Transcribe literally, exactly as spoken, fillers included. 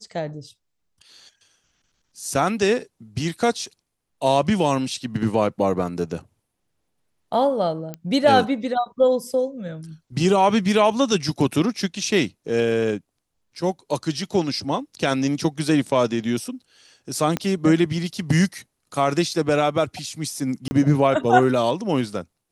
kardeşim. Sen de birkaç abi varmış gibi bir vibe var bende de. Allah Allah. Bir Evet. abi bir abla olsa olmuyor mu? Bir abi bir abla da cuk oturur. Çünkü şey e, çok akıcı konuşman. Kendini çok güzel ifade ediyorsun. E, sanki böyle bir iki büyük kardeşle beraber pişmişsin gibi bir vibe var. Öyle aldım o yüzden.